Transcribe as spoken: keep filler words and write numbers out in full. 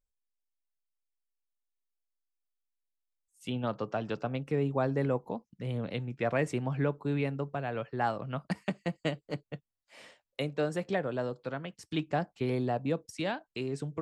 Sí, no, total, yo también quedé igual de loco. Eh, en mi tierra decimos loco y viendo para los lados, ¿no? Entonces, claro, la doctora me explica que la biopsia es un